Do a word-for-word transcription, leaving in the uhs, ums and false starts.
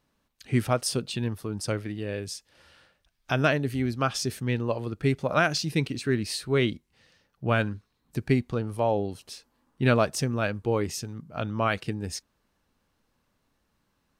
who've had such an influence over the years. And that interview was massive for me and a lot of other people. And I actually think it's really sweet when the people involved, you know, like Tim Leighton Boyce and, and Mike in this